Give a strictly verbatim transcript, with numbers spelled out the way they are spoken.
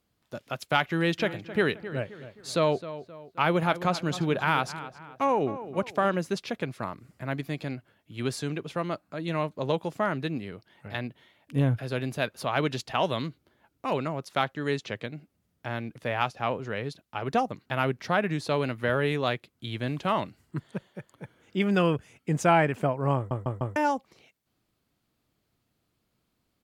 That, that's factory-raised chicken, period. Right. So I would have customers who would ask, oh, which farm is this chicken from? And I'd be thinking, you assumed it was from a, a you know a local farm, didn't you? Right. And yeah. as I didn't say, so I would just tell them, oh, no, it's factory-raised chicken. And if they asked how it was raised, I would tell them. And I would try to do so in a very, like, even tone. Even though inside it felt wrong. Well,